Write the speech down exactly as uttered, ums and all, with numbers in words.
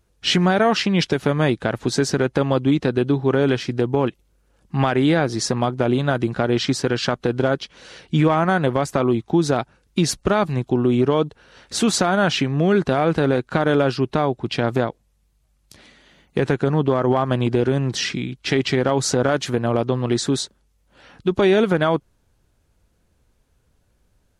Și mai erau și niște femei care fuseseră tămăduite de duhuri rele și de boli. Maria, zisă Magdalena, din care ieșiseră șapte draci, Ioana, nevasta lui Cuza, ispravnicul lui Irod, Susana și multe altele care îl ajutau cu ce aveau. Iată că nu doar oamenii de rând și cei ce erau săraci veneau la Domnul Iisus. După el veneau